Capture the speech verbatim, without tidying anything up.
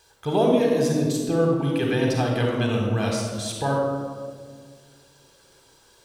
Colombia is in its third week of anti-government unrest, sparked